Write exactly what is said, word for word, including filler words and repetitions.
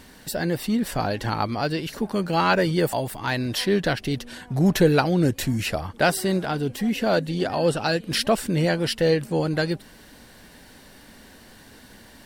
eine Vielfalt haben. Also ich gucke gerade hier auf ein Schild, da steht gute Laune Tücher. Das sind also Tücher, die aus alten Stoffen hergestellt wurden. Da gibt